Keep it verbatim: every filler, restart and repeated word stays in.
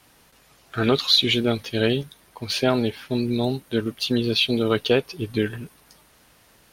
Un autre sujet d'intérêt concerne les fondements de l'optimisation de requête et de l'.